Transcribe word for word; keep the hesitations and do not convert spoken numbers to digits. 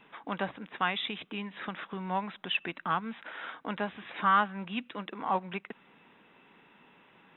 und das im Zweischichtdienst von frühmorgens bis spät abends und dass es Phasen gibt und im Augenblick